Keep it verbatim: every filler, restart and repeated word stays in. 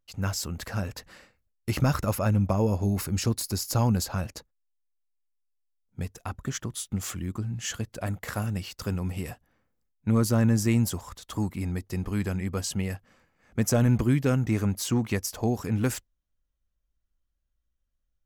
nass und kalt. Ich macht auf einem Bauerhof im Schutz des Zaunes Halt. Mit abgestutzten Flügeln schritt ein Kranich drin umher. Nur seine Sehnsucht trug ihn mit den Brüdern übers Meer, mit seinen Brüdern, deren Zug jetzt hoch in Lüft